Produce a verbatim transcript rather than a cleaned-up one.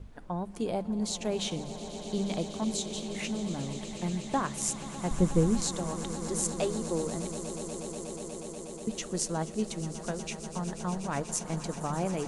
of the administration in a constitutional mode, and thus at the very start disable an which was likely to encroach on our rights and to violate